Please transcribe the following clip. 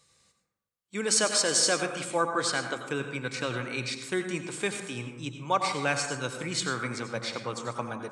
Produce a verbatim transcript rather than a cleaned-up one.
UNICEF says seventy-four percent of Filipino children aged thirteen to fifteen eat much less than the three servings of vegetables recommended